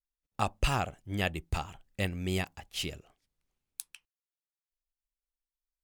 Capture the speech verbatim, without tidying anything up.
Apar nyadi par en mia achiel.